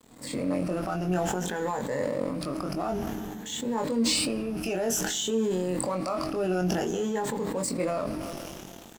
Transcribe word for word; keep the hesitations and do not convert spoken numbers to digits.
și înainte de pandemie au fost reluate într-o câțiva ani și atunci firesc și contactul între ei a făcut posibilă